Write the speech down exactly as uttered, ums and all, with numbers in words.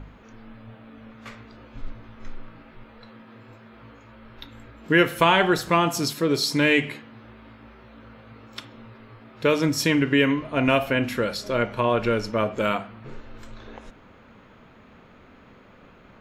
We have five responses for the snake. Doesn't seem to be enough interest. I apologize about that.